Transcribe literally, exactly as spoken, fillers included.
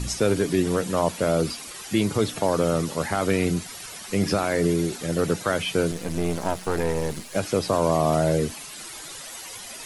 instead of it being written off as being postpartum or having anxiety and or depression and being offered an S S R I